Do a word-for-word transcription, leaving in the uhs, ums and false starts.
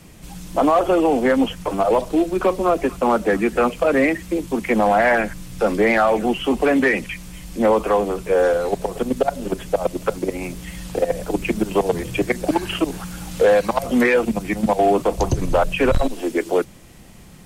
Mas nós resolvemos torná-la pública por uma questão até de transparência, porque não é também algo surpreendente. Em outras é, oportunidades, o Estado também é, utilizou esse recurso. É, nós mesmos, em uma ou outra oportunidade, tiramos e depois